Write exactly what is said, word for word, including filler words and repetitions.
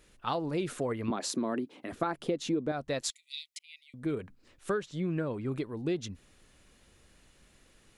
I'll lay for you, my smarty, and if I catch you about that school, I'll tan you good. First you know you'll get religion.